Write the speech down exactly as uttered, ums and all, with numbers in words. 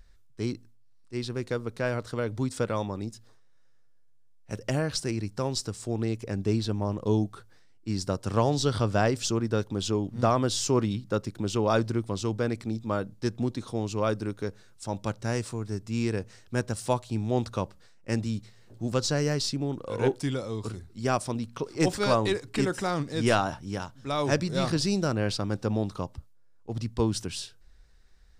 De, deze week hebben we keihard gewerkt, boeit verder allemaal niet. Het ergste, irritantste vond ik, en deze man ook, is dat ranzige wijf, sorry dat ik me zo... Mm. Dames, sorry dat ik me zo uitdruk, want zo ben ik niet, maar dit moet ik gewoon zo uitdrukken, van Partij voor de Dieren, met de fucking mondkap. En die... Hoe, wat zei jij, Simon? Reptiele ogen. Ja, van die it of clown. Uh, killer it. clown. It. Ja, ja. Blauw. Heb je die ja. gezien dan, Ersa, met de mondkap? Op die posters.